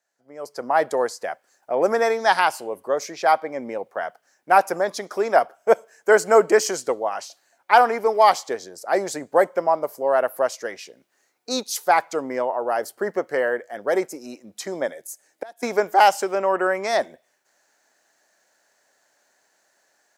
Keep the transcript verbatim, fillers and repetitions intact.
meals to my doorstep, eliminating the hassle of grocery shopping and meal prep. Not to mention cleanup. There's no dishes to wash. I don't even wash dishes. I usually break them on the floor out of frustration. Each Factor meal arrives pre-prepared and ready to eat in two minutes. That's even faster than ordering in.